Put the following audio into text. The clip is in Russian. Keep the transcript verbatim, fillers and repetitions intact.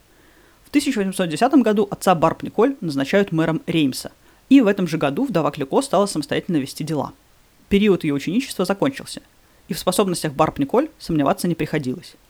В тысяча восемьсот десятом году отца Барб-Николь назначают мэром Реймса, и в этом же году вдова Клико стала самостоятельно вести дела. Период ее ученичества закончился, и в способностях Барб-Николь сомневаться не приходилось.